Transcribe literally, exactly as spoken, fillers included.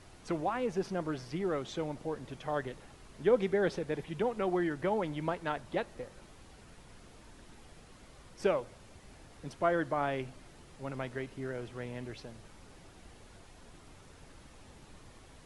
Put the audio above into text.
So why is this number zero so important to target? Yogi Berra said that if you don't know where you're going, you might not get there. So, inspired by one of my great heroes, Ray Anderson,